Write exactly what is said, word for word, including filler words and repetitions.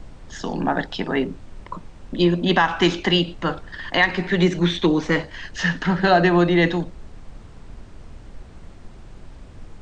insomma, perché poi gli, gli parte il trip, e anche più disgustose, se proprio la devo dire tutta.